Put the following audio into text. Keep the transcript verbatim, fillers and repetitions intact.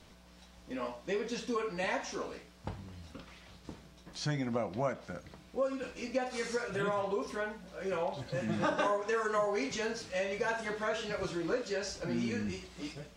You know, they would just do it naturally. Singing about what, then? Well, you, you got the impression they're all Lutheran, you know, and, or they were Norwegians, and you got the impression it was religious. I mean, he, he, he,